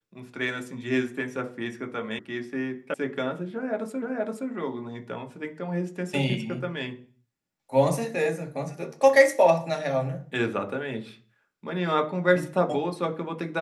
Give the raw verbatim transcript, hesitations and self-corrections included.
uns treinos assim de resistência física também, que você, você cansa, já era, já era seu jogo, né? Então você tem que ter uma resistência Sim. física também. Com certeza, com certeza. Qualquer esporte, na real, né? Exatamente. Maninho, a conversa tá boa, só que eu vou ter que dar